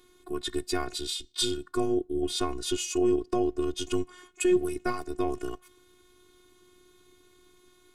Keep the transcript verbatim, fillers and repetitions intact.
我这个价值是至高无上的，是所有道德之中最伟大的道德。